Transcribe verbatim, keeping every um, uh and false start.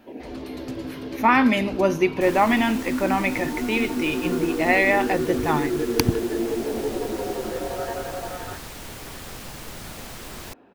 Farming was the predominant economic activity in the area at the time.